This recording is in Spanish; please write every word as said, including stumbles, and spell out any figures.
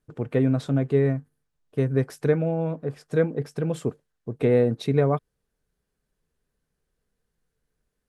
porque hay una zona que, que es de extremo, extremo, extremo sur, porque en Chile abajo